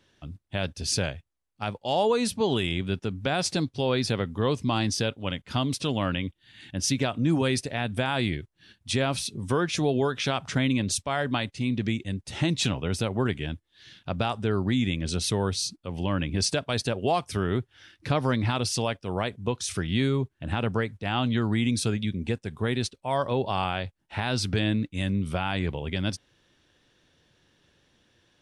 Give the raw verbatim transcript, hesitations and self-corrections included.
had to say. I've always believed that the best employees have a growth mindset when it comes to learning and seek out new ways to add value. Jeff's virtual workshop training inspired my team to be intentional, there's that word again, about their reading as a source of learning. His step-by-step walkthrough covering how to select the right books for you and how to break down your reading so that you can get the greatest R O I has been invaluable. Again, that's